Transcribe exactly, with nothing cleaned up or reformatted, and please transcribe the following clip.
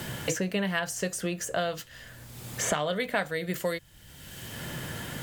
Basically going to have six weeks of solid recovery before you